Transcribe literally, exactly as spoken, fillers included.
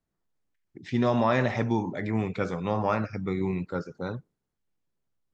في نوع معين احبه اجيبه من كذا ونوع معين احب اجيبه من كذا، فاهم؟